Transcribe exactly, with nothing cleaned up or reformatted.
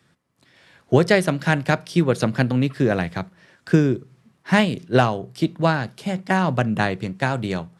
หัวใจสำคัญครับคีย์เวิร์ดสำคัญตรงนี้คืออะไรครับคือให้เราคิดว่าแค่ก้าวบันไดเพียงก้าวเดียว